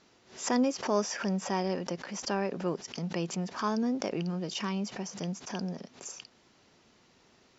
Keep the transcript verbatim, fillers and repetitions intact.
Sunday's polls coincided with the historic vote in Beijing's parliament that removed the Chinese president's term limits.